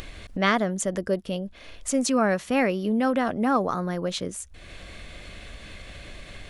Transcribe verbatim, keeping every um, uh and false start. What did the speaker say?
"Madam," said the good king, "since you are a fairy, you no doubt know all my wishes."